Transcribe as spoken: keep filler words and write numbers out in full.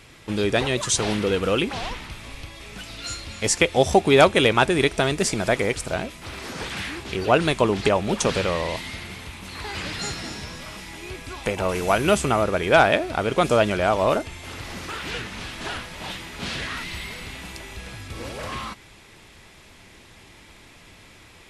Segundo de daño, hecho segundo de Broly. Es que, ojo, cuidado que le mate directamente sin ataque extra, ¿eh? Igual me he columpiado mucho, pero... Pero igual no es una barbaridad, ¿eh? A ver cuánto daño le hago ahora.